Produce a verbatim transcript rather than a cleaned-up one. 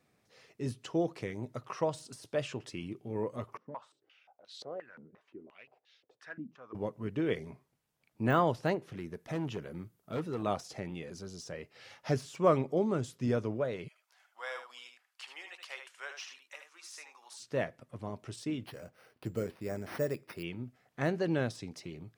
is talking across specialty or across a silo, if you like, to tell each other what we're doing. Now, thankfully, the pendulum, over the last ten years, as I say, has swung almost the other way, where we communicate virtually every single step of our procedure to both the anaesthetic team and the nursing team,